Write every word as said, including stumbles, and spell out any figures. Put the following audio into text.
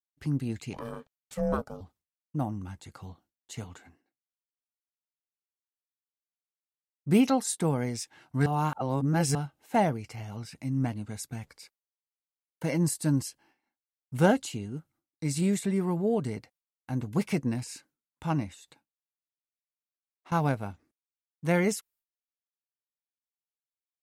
Sleeping Beauty are to Muggle, non-magical children. Beedle stories rely on Mezza fairy tales in many respects. For instance, virtue is usually rewarded and wickedness punished. However, there is